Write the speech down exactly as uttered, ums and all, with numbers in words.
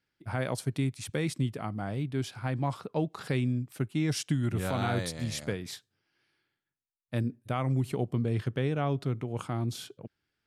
Hij adverteert die space niet aan mij. Dus hij mag ook geen verkeer sturen ja, vanuit ja, ja, die space. Ja. En daarom moet je op een B G P-router doorgaans